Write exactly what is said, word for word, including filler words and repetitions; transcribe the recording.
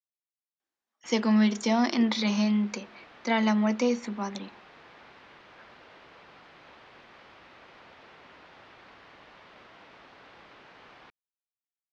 Se convirtió en regente tras la muerte de su padre.